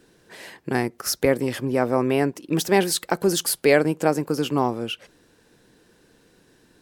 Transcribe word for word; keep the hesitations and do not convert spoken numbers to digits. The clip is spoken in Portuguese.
não é? Que se perdem irremediavelmente, mas também às vezes há coisas que se perdem e que trazem coisas novas.